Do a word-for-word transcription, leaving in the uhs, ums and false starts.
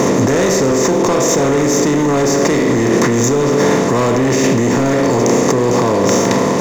There is a food court selling Steamed Rice Cake with Preserved Radish behind Otto's house.